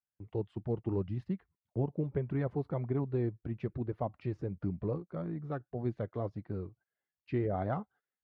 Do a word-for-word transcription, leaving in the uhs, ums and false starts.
tot suportul logistic. Oricum, pentru ei a fost cam greu de priceput de fapt ce se întâmplă, ca exact povestea clasică ce e aia.